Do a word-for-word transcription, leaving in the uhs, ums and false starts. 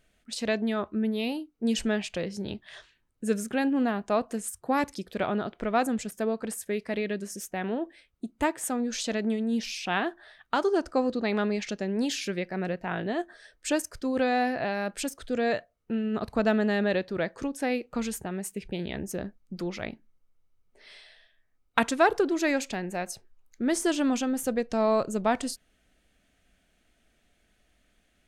średnio mniej niż mężczyźni. Ze względu na to te składki, które one odprowadzą przez cały okres swojej kariery do systemu, i tak są już średnio niższe, a dodatkowo tutaj mamy jeszcze ten niższy wiek emerytalny, przez który, e, przez który mm, odkładamy na emeryturę krócej, korzystamy z tych pieniędzy dłużej. A czy warto dłużej oszczędzać? Myślę, że możemy sobie to zobaczyć